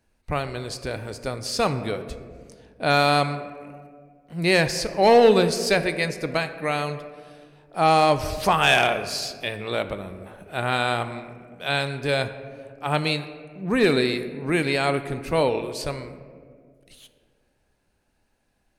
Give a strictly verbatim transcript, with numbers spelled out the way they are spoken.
Prime Minister has done some good. Um, yes, all this set against a background of fires in Lebanon. Um, and, uh, I mean, really, really out of control. Some